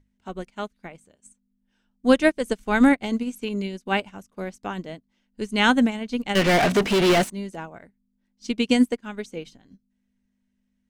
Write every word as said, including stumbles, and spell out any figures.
public health crisis. Woodruff is a former N B C News White House correspondent who's now the managing editor of the P B S NewsHour. She begins the conversation.